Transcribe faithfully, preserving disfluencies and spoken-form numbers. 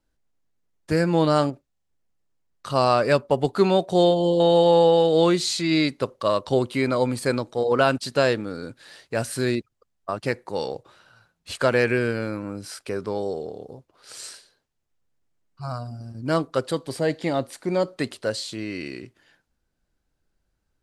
でもなんか、やっぱ僕もこう、美味しいとか高級なお店のこう、ランチタイム安いとか結構惹かれるんすけど、はい。なんかちょっと最近暑くなってきたし、